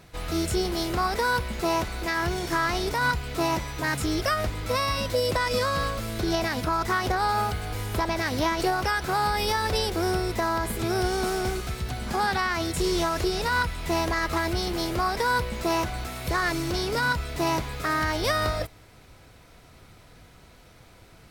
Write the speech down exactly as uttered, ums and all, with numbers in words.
一に戻って何回だって間違ってきたよ。消えない後悔と冷めない愛情が今夜にぶっとする。ほら一を拾ってまたにに戻って三に乗ってあよ